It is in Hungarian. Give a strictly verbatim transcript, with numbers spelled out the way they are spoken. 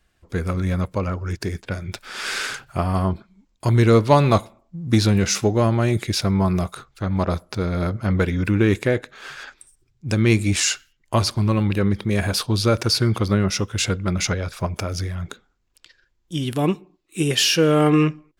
Például ilyen a paleoliti étrend. Amiről vannak bizonyos fogalmaink, hiszen vannak fennmaradt emberi ürülékek, de mégis azt gondolom, hogy amit mi ehhez hozzáteszünk, az nagyon sok esetben a saját fantáziánk. Így van, és